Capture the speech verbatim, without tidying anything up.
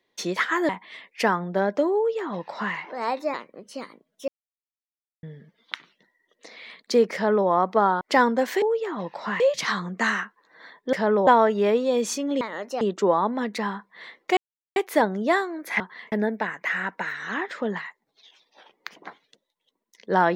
其他的长得都要快。我来讲讲这，嗯，这颗萝卜长得非要快，非常大。颗萝卜，老爷爷心里琢磨着，该怎样才能把它拔出来。老